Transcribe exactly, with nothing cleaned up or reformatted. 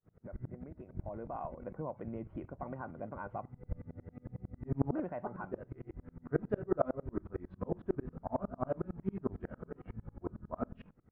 แบบไม่เก่งพอหรือเปล่าแต่ถ้าบอกเป็นเนทีฟก็ฟังไม่ทันเหมือนกันต้องอ่านซับไม่มีใครฟังทัน